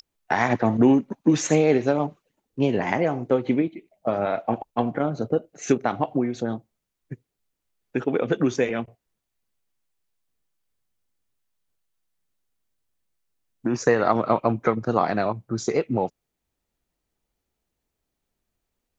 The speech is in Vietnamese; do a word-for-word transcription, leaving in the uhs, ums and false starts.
À còn đua đua xe thì sao không? Nghe lạ đấy ông, tôi chỉ biết ờ, ông ông có sở thích sưu tầm Hot Wheels phải không? Tôi không biết ông thích đua xe không? Đua xe là ông ông ông trong thể loại nào không? Đua xe ép một.